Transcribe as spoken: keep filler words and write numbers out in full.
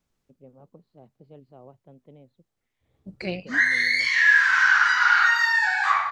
Mi prima pues se ha especializado bastante en eso Ok. y le queda muy bien. Las...